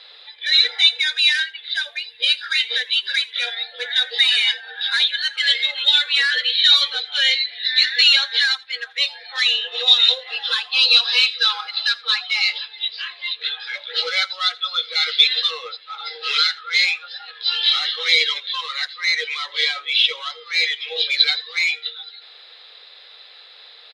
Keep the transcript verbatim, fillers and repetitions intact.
Do you think your reality show reached increase or decrease your, with your fans? Are you looking to do more reality shows or put you see yourself in a big screen doing movies like In Your Act On and stuff like that? Whatever I do, it's got to be good. When I create, I create on fun. I created my reality show. I created movies. I create